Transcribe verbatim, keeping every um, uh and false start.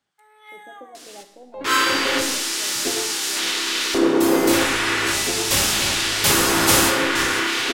Esate baterako